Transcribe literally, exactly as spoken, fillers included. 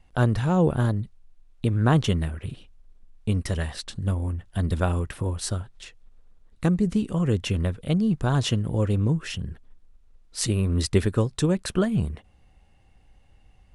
and how an imaginary interest known and devout for such can be the origin of any passion or emotion seems difficult to explain.